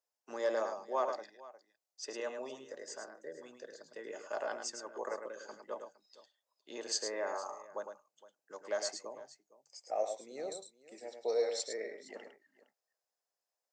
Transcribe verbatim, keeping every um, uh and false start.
muy a la vanguardia. Sería muy interesante, muy interesante viajar. A mí se me ocurre, por ejemplo, irse a, bueno, lo clásico, Estados Unidos, quizás poderse ir